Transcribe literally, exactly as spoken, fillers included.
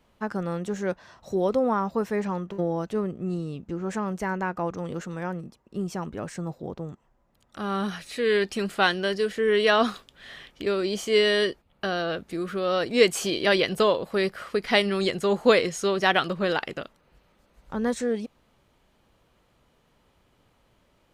它可能就是活动啊会非常多。就你比如说上加拿大高中，有什么让你印象比较深的活动啊？是挺烦的，就是要有一些呃，比如说乐器要演奏，会会开那种演奏会，所有家长都会来的。啊，那是